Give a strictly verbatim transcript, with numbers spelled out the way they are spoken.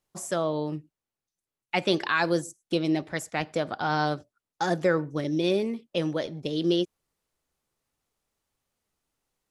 also, I think I was given the perspective of other women and what they may